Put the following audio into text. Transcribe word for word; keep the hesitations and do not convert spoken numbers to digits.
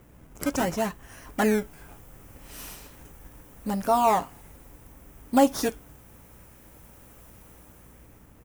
เข้าใจใช่มันมันก็ไม่คิด